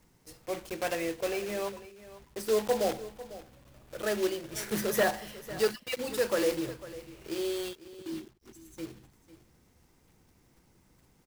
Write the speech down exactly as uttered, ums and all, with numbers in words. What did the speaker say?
porque para mí el colegio estuvo como regulín, o sea, yo cambié mucho de colegio y, y sí,